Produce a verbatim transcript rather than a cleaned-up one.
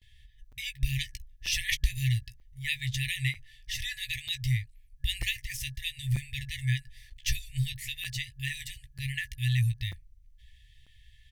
एक भारत श्रेष्ठ भारत या विचाराने श्रीनगरमध्ये पंधरा ते सतरा नोव्हेंबर दरम्यान छऊ महोत्सवाचे आयोजन करण्यात आले होते.